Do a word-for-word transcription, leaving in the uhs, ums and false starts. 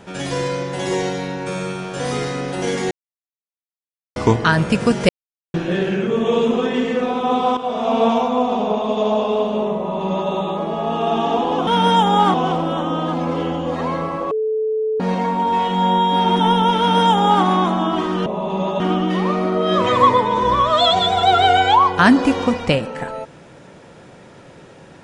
Antico te. Anticoteca.